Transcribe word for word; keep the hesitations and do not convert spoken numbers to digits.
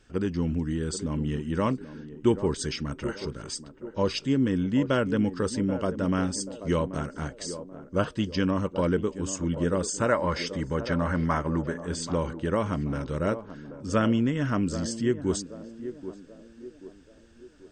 جمهوری اسلامی ایران دو پرسش مطرح شده است. آشتی ملی بر دموکراسی مقدم است یا برعکس؟ وقتی جناح غالب اصولگرا سر آشتی با جناح مغلوب اصلاحگرا هم ندارد، زمینه همزیستی گست...